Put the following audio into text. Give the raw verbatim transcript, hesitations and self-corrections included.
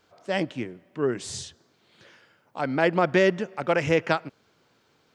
Thank you, Bruce. I made my bed, I got a haircut.